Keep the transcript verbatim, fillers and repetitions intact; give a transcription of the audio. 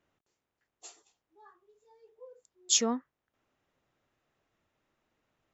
че